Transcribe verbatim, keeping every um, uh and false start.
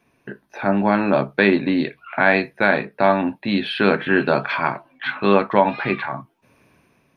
参观了贝利埃在当地设置的卡车装配厂。